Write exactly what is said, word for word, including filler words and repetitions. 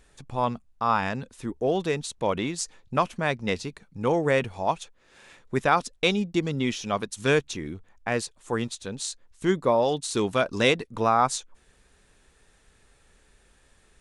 upon iron through all dense bodies, not magnetic nor red hot, without any diminution of its virtue, as, for instance, through gold, silver, lead, glass,